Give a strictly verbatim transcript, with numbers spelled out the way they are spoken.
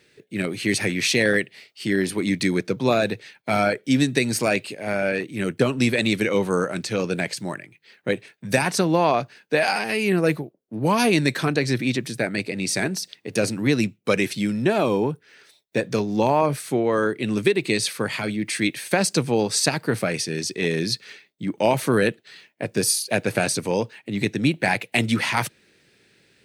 you know, here's how you share it. Here's what you do with the blood. Uh, even things like, uh, you know, don't leave any of it over until the next morning, right? That's a law that I, you know, like, why in the context of Egypt does that make any sense? It doesn't really. But if you know that the law for in Leviticus for how you treat festival sacrifices is you offer it at this at the festival and you get the meat back, and you have